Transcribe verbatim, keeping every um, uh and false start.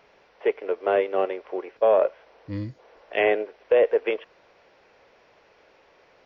second of May nineteen forty-five. Mm. And that eventually